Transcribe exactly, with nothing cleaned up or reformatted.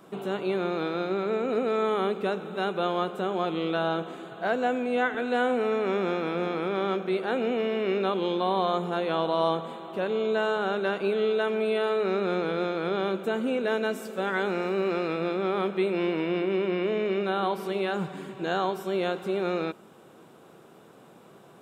إن كذب وتولى ألم يعلم بأن الله يرى كلا لئن لم ينته لنسفعا بالناصية ناصية